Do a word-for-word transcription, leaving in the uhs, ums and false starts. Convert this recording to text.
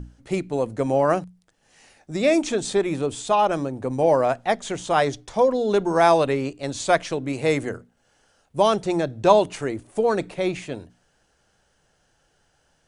people of Gomorrah. The ancient cities of Sodom and Gomorrah exercised total liberality in sexual behavior, vaunting adultery, fornication,